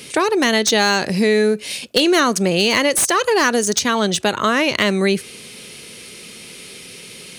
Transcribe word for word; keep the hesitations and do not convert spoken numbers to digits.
Strata manager who emailed me, and it started out as a challenge, but I am re-